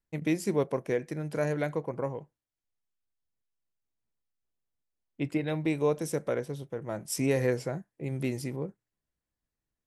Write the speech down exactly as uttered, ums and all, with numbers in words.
Invincible, porque él tiene un traje blanco con rojo. Y tiene un bigote y se parece a Superman. Sí es esa, Invincible.